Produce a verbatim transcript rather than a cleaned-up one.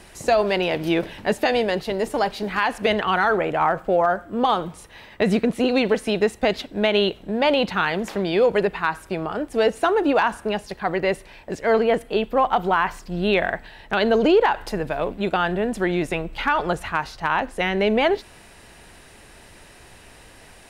So many of you. As Femi mentioned, this election has been on our radar for months. As you can see, we've received this pitch many, many times from you over the past few months, with some of you asking us to cover this as early as April of last year. Now, in the lead up to the vote, Ugandans were using countless hashtags, and they managed